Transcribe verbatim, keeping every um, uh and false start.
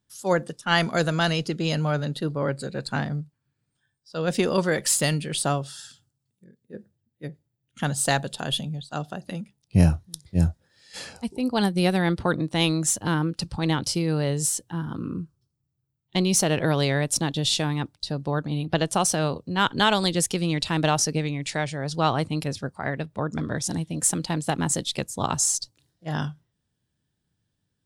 afford the time or the money to be in more than two boards at a time. So if you overextend yourself, you're, you're, you're kind of sabotaging yourself, I think. Yeah, yeah. I think one of the other important things um, to point out too is, um, and you said it earlier, it's not just showing up to a board meeting, but it's also not not only just giving your time, but also giving your treasure as well, I think is required of board members. And I think sometimes that message gets lost. Yeah.